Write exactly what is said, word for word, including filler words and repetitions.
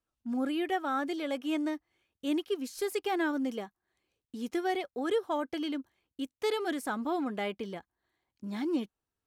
മുറിയുടെ വാതിൽ ഇളകിയെന്ന് എനിക്ക് വിശ്വസിക്കാനാവുന്നില്ല! ഇതുവരെ ഒരു ഹോട്ടലിലും ഇത്തരമൊരു സംഭവം ഉണ്ടായിട്ടില്ല. ഞാൻ ഞെട്ടി!